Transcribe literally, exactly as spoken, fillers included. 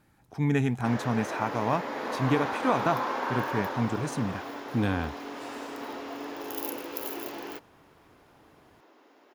국민의힘 당 차원의 사과와 징계가 필요하다 이렇게 강조를 했습니다. 네.